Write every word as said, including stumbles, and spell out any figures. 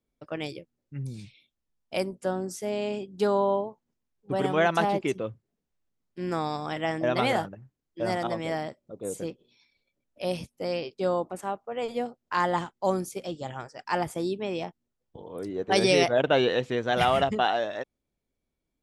con ellos. Uh-huh. Entonces yo... ¿Tu bueno, primo era muchacha, más chiquito? No, eran era de mi edad. Grande. No eran ah, de okay. mi edad, okay, okay. sí. Este, yo pasaba por ellos a las once, ay, a las once, a las seis y media. Oye, te voy a decir, ¿verdad? Si esa es la hora para...